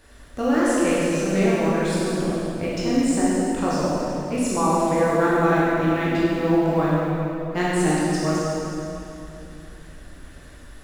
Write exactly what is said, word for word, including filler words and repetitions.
The last case is the mail-order swindle, a ten-sentence puzzle, a small affair run by a nineteen-year-old boy, and the sentence was